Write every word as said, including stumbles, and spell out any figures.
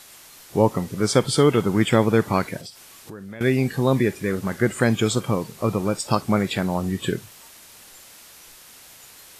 Welcome to this episode of the We Travel There podcast. We're in Medellin, Colombia today with my good friend Joseph Hogue of the Let's Talk Money channel on YouTube.